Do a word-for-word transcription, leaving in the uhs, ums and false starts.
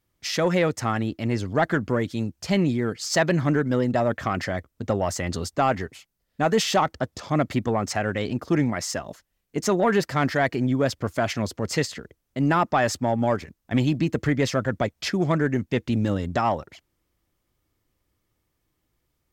Shohei Ohtani and his record-breaking ten-year, seven hundred million dollars contract with the Los Angeles Dodgers. Now, this shocked a ton of people on Saturday, including myself. It's the largest contract in U S professional sports history, and not by a small margin. I mean, he beat the previous record by two hundred fifty million dollars.